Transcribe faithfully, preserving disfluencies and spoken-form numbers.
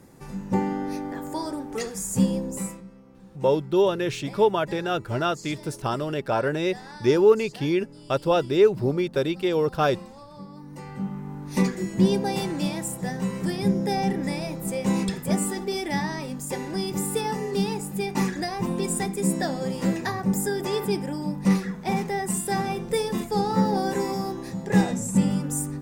બૌદ્ધો અને શીખો માટેના ઘણા તીર્થસ્થાનોને કારણે દેવોની ખીણ અથવા દેવભૂમિ તરીકે ઓળખાય.